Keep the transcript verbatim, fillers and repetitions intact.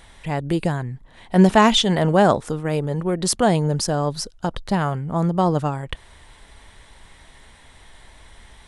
had begun, and the fashion and wealth of Raymond were displaying themselves uptown on the boulevard.